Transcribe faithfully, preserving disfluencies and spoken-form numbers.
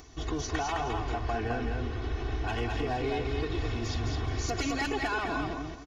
com os carros atrapalhando. Aí, aí fica difícil. Só tem lugar do carro.